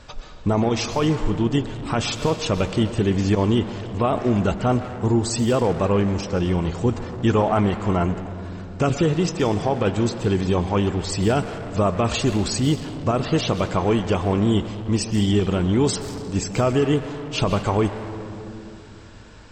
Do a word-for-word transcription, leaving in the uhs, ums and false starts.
نمایش‌های حدود هشتاد شبکه تلویزیونی و عمدتاً روسیه را برای مشتریان خود ارائه می‌کنند. در فهرست آنها به جز تلویزیون‌های روسیه و بخش روسی، برخی شبکه‌های جهانی مثل یورونیوز، دیسکاوری، شبکه‌های